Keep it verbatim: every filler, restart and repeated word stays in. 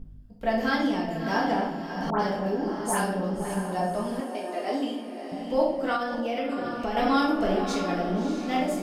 ಪ್ರಧಾನಿಯಾಗಿದ್ದಾಗ ಭಾರತವು ಸಾವಿರದ ಒಂಬೈನೂರ ತೊಂಬತ್ತೆಂಟರಲ್ಲಿ ಪೋಖ್ರಾನ್ ಎರಡು ಪರಮಾಣು ಪರೀಕ್ಷೆಗಳನ್ನು ನಡೆಸಿತು.